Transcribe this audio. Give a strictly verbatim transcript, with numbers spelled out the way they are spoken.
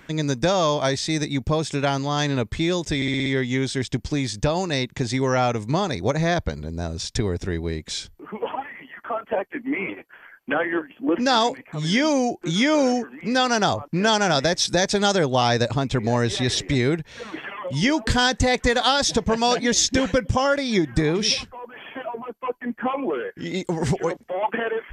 in the dough, I see that you posted online an appeal to your users to please donate because you were out of money. What happened in those two or three weeks? You contacted me. Now you're listening. No, you, you, no, no, no, no, no, no. That's that's another lie that Hunter Morris yeah, yeah, spewed. Yeah, yeah. You contacted us to promote your stupid party, you douche. You all this shit on my fucking tumblr. You're a bald-headed